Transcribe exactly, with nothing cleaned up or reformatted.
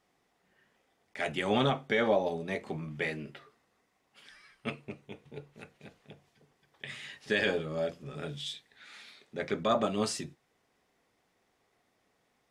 kad je ona pevala u nekom bendu. Nevjerovatno, znači. Dakle, baba nosi